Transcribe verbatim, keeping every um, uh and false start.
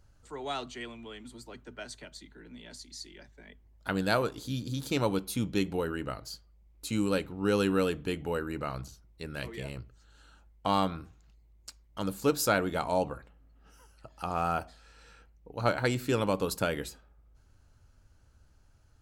For a while, Jalen Williams was like the best kept secret in the S E C, I think. I mean, that was he he came up with two big boy rebounds. Two like really, really big boy rebounds in that oh, game. Yeah. Um on the flip side, we got Auburn. Uh how how you feeling about those Tigers?